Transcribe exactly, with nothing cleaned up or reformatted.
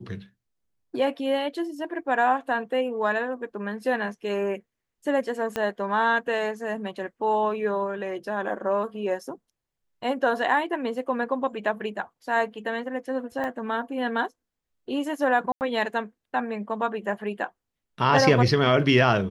Súper. Y aquí de hecho sí se prepara bastante igual a lo que tú mencionas, que se le echa salsa de tomate, se desmecha el pollo, le echas al arroz y eso. Entonces, ahí también se come con papita frita. O sea, aquí también se le echa salsa de tomate y demás. Y se suele acompañar tam- también con papita frita. Ah, sí, Pero a mí pues, se me había olvidado.